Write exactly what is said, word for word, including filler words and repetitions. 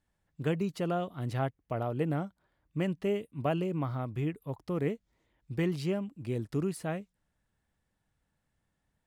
ᱜᱟᱹᱰᱤ ᱪᱟᱞᱟᱣ ᱟᱡᱷᱟᱴ ᱯᱟᱲᱟᱣ ᱞᱮᱱᱟ ᱢᱮᱱᱛᱮ ᱵᱟᱞᱮ ᱢᱟᱦᱟ ᱵᱷᱤᱲ ᱚᱠᱛᱚᱨᱮ ᱵᱮᱞᱡᱤᱭᱟᱢ ᱜᱮᱞ ᱛᱩᱨᱩᱭᱥᱟᱭ